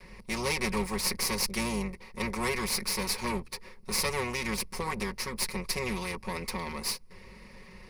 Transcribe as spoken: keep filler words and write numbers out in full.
Elated over success gained and greater success hoped, the Southern leaders poured their troops continually upon Thomas.